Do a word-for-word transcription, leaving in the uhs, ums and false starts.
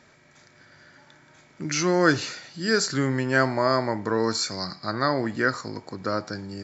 джой если у меня мама бросила она уехала куда то не